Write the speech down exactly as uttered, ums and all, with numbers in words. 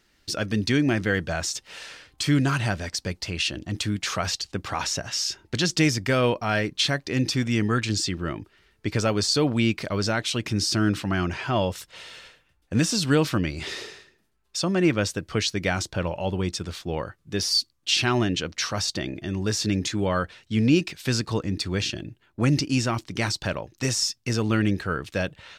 I've been doing my very best to not have expectation and to trust the process. But just days ago, I checked into the emergency room because I was so weak. I was actually concerned for my own health. And this is real for me. So many of us that push the gas pedal all the way to the floor, this challenge of trusting and listening to our unique physical intuition, when to ease off the gas pedal. This is a learning curve that